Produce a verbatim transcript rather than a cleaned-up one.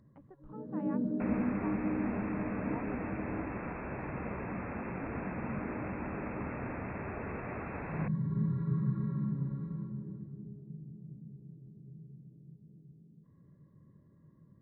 I suppose I ought to say